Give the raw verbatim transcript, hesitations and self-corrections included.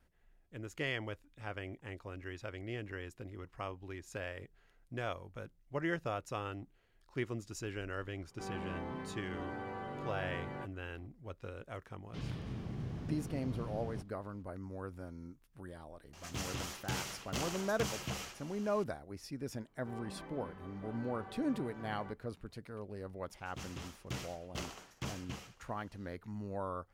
in this game with having ankle injuries, having knee injuries, then he would probably say no. But what are your thoughts on Cleveland's decision, Irving's decision to play, and then what the outcome was? These games are always governed by more than reality, by more than facts, by more than medical facts. And we know that. We see this in every sport. And we're more attuned to it now because particularly of what's happened in football and, and trying to make more